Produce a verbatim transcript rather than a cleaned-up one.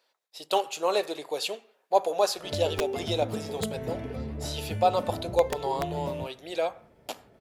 Si tu l'enlèves de l'équation, moi pour moi celui qui arrive à briguer la présidence maintenant, s'il fait pas n'importe quoi pendant un an, un an et demi là,